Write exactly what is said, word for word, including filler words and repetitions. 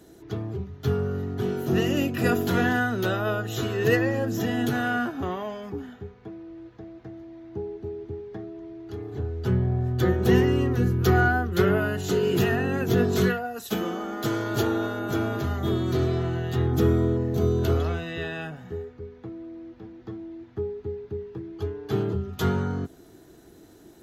Think I found love, she lives in a home. Her name is Barbara, she has a trust fund. Oh yeah.